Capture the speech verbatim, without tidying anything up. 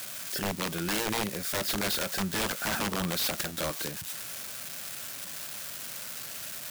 Tribo de Levi e faciles attender Aharon le sacerdote.